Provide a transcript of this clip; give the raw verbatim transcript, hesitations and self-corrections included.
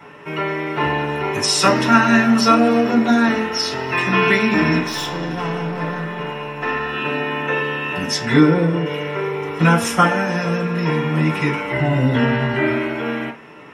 And sometimes all the nights can be so long. It's good when I finally make it home.